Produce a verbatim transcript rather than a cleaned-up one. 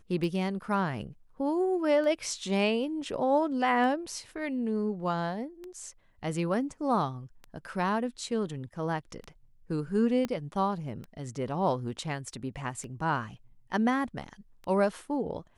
He began crying. "Who will exchange old lamps for new ones?" As he went along, a crowd of children collected, who hooted and thought him, as did all who chanced to be passing by, a madman or a fool,